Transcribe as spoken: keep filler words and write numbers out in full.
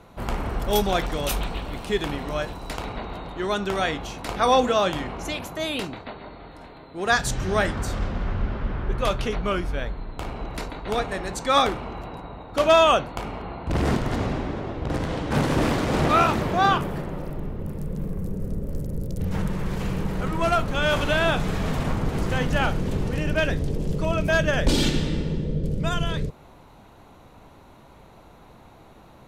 Oh my god. You're kidding me, right? You're underage. How old are you? sixteen. Well, that's great. We've got to keep moving. Right then, let's go. Come on! Ah, fuck! Everyone okay over there? Stay down. We need a medic. Call a medic. Medic!